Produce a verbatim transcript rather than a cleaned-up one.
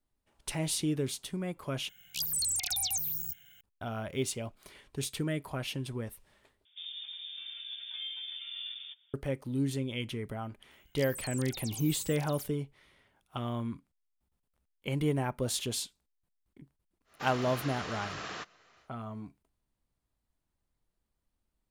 Tennessee, there's too many questions. Uh, A C L, there's too many questions with pick losing A J Brown. Derrick Henry, can he stay healthy? Um, Indianapolis just, I love Matt Ryan. Um,